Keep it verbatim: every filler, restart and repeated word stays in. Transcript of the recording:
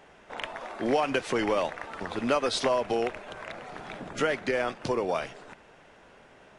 wonderfully well. It was another slow ball, dragged down, put away.